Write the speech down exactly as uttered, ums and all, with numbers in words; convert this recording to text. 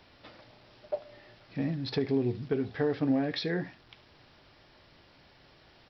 Okay, let's take a little bit of paraffin wax here.